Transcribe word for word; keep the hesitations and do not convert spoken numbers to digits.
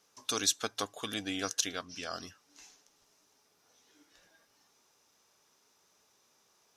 rispetto a quelli degli altri gabbiani.